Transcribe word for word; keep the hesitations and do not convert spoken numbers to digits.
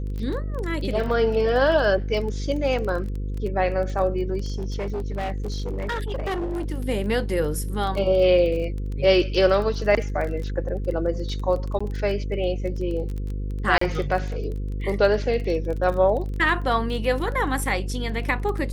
Hum, ai, que E legal. amanhã temos cinema, que vai lançar o Lilo e Stitch e a gente vai assistir na Ai, estreia. quero muito ver, meu Deus, vamos. É, é, eu não vou te dar spoiler, fica tranquila, mas eu te conto como que foi a experiência de Tá dar esse bom. passeio. Com toda certeza, tá bom? Tá bom, amiga, eu vou dar uma saidinha, daqui a pouco eu